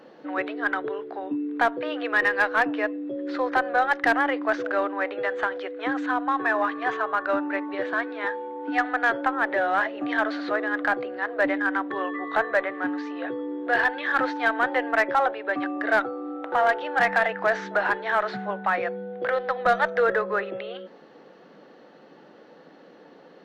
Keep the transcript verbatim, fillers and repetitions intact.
wedding Hanabulku. Tapi gimana nggak kaget? Sultan banget karena request gaun wedding dan sangjitnya sama mewahnya sama gaun bride biasanya. Yang menantang adalah ini harus sesuai dengan cuttingan badan Hanabul, bukan badan manusia. Bahannya harus nyaman dan mereka lebih banyak gerak. Apalagi mereka request bahannya harus full payet. Beruntung banget Dodogo ini